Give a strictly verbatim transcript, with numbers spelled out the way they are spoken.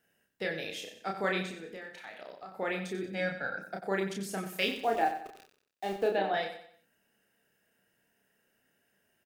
their nation, according to their title, according to their birth, according to some fate or death. And so then, like,